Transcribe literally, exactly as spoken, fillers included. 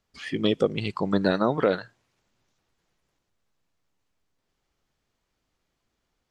Filme aí pra me recomendar, não, brother?